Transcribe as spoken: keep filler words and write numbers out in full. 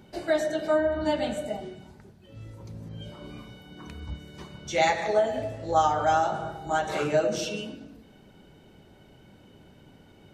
Christopher Livingston. Jacqueline Lara Mateoshi.